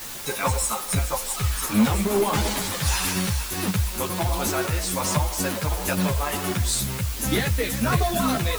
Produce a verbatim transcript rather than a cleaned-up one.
C'est faire ça, c'est faire ça. Number one. Notre entre années soixante, septante, quatre-vingts et plus. Yeti, number one.